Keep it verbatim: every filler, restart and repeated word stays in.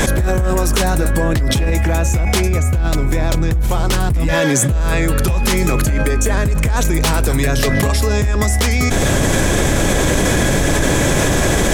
С первого взгляда понял, чьей красоты я стану верным фанатом. Я не знаю, кто ты, но к тебе тянет каждый атом. Я жжу прошлые мосты.